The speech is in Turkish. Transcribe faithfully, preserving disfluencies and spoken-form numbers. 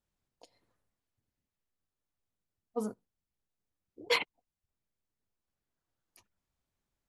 O